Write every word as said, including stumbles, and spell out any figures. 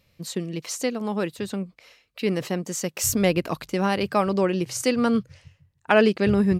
en sunn livsstil, og nå høres det ut som kvinne femtiseks meget aktiv her, ikke har noe dårlig livsstil, men er det likevel noe hun